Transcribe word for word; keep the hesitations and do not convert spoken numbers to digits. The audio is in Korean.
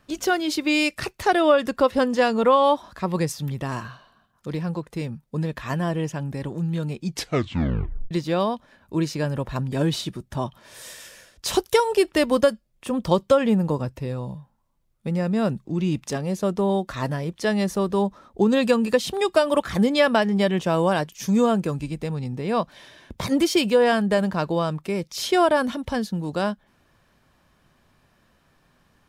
이천이십이 카타르 월드컵 현장으로 가보겠습니다. 우리 한국팀 오늘 가나를 상대로 운명의 이 차죠. 우리 시간으로 밤 열 시부터. 첫 경기 때보다 좀 더 떨리는 것 같아요. 왜냐하면 우리 입장에서도 가나 입장에서도 오늘 경기가 십육 강으로 가느냐 마느냐를 좌우할 아주 중요한 경기이기 때문인데요. 반드시 이겨야 한다는 각오와 함께 치열한 한판 승부가